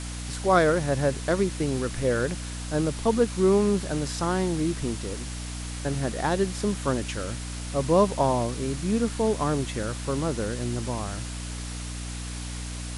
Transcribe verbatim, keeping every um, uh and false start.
The squire had had everything repaired, and the public rooms and the sign repainted, and had added some furniture, above all a beautiful armchair for mother in the bar.